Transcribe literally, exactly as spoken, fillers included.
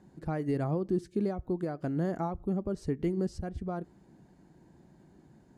दिखाई दे रहा हो। तो इसके लिए आपको क्या करना है, आपको यहाँ पर सेटिंग में सर्च बार